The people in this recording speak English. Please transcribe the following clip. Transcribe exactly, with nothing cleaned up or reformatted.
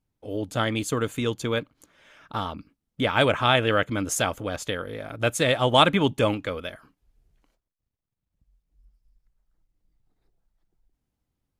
old-timey sort of feel to it. Um, yeah, I would highly recommend the Southwest area. That's a, a lot of people don't go there.